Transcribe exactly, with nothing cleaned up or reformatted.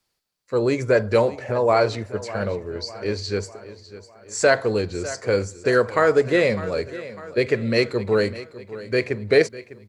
for leagues that don't penalize you for turnovers is just sacrilegious, because they're a part of the game. Like, they could make or break. They could basically